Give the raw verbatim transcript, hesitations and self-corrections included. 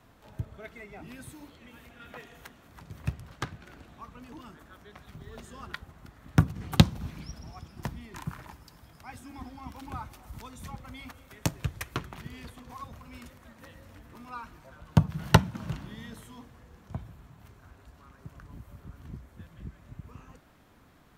Por aqui, Ian. Isso. Olha pra mim, Juan. Posiciona. Ótimo, filho. Mais uma, Juan. Vamos lá. Posiciona pra mim. Isso. Bola pra mim. Vamos lá. Isso.